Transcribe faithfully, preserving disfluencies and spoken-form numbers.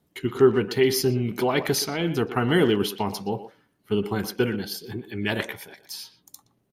Cucurbitacin glycosides are primarily responsible for the plant's bitterness and emetic effects.